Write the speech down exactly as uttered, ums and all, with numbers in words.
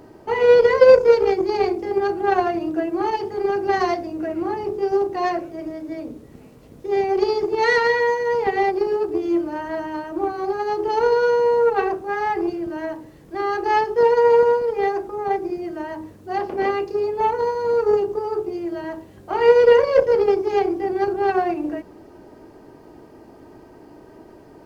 Синесенько, правенько, мой сынок, гладенькой, мой силка селезень. Селезня я любила, молодого хвалила, на базар я ходила, башмаки новые купила. Ой, селезень, сынок, правенько.